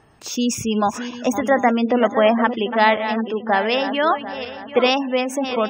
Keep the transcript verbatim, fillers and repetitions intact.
Muchísimo. Este tratamiento lo puedes aplicar en tu cabello tres veces por